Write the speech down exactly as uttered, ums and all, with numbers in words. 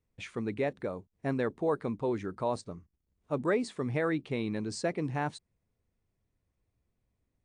from the get-go, and their poor composure cost them. A brace from Harry Kane and a second half